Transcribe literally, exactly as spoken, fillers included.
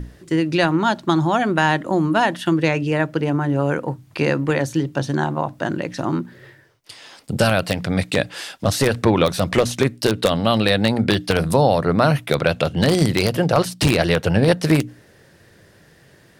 Inte glömma att man har en värld, omvärld som reagerar på det man gör och börjar slipa sina vapen liksom. Det där har jag tänkt på mycket. Man ser ett bolag som plötsligt utan anledning byter varumärke och berättar att nej, vi heter inte alls Telia utan nu heter vi